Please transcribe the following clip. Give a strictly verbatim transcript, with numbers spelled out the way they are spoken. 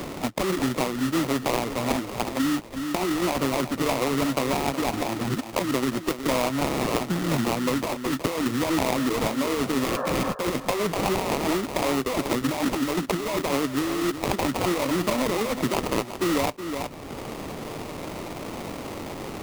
跟住就已經好快上啦。咁當然我哋有自己嘅好因素啦，啲人話今度嘅業績量啊，同埋美國美國原因啊，原來嗰啲都都都咁就都係期望美股咧就會反彈高啊，咁所以我哋好多時間邊個邊個。